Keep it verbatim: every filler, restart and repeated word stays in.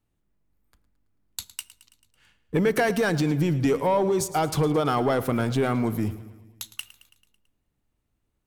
Emeka Ike and Genevieve, they always act husband and wife for Nigerian movie.